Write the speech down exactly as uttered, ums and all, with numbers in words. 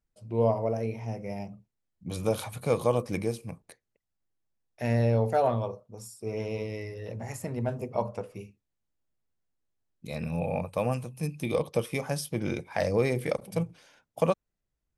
جوع ولا اي حاجه يعني. بس ده على فكرة غلط لجسمك. آه هو فعلا غلط، بس آه بحس اني بنتج اكتر فيه. يعني هو طالما انت بتنتج اكتر فيه وحاسس بالحيوية فيه اكتر، خلاص.